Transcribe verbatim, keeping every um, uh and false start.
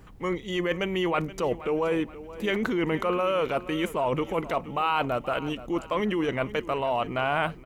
มึงอีเวนต์มันมีวันจบด้วยเที่ยงคืนมันก็เลิกอะตีสองทุกคนกลับบ้านอะแต่อันนี้กูต้องอยู่อย่างนั้นไปตลอดนะ